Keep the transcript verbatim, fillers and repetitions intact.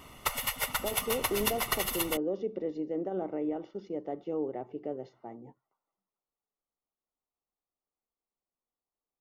Va ser un dels cofundadors i president de la Reial Societat Geogràfica d'Espanya.